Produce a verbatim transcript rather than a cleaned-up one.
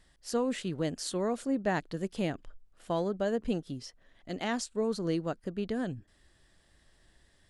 So she went sorrowfully back to the camp, followed by the Pinkies, and asked Rosalie what could be done.